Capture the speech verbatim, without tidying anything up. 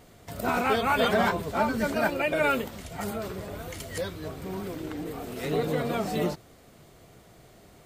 రా